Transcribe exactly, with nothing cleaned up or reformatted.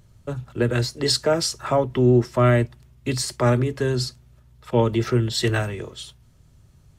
Let us discuss how to find its parameters for different scenarios.